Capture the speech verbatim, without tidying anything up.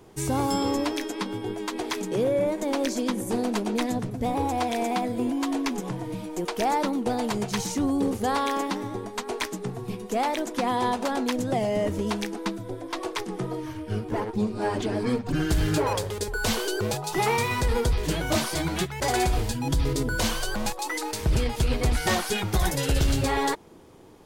Sol energizando minha pele. Eu quero um banho de chuva. Quero que a água me leve pra pular de alegria. Quero que você me pegue, entre nessa sintonia.